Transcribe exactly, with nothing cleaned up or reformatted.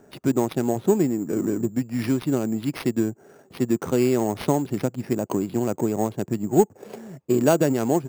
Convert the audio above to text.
petit peu d'anciens morceaux, mais le, le, le but du jeu aussi dans la musique, c'est de, c'est de créer ensemble, c'est ça qui fait la cohésion, la cohérence un peu du groupe. Et là, dernièrement, je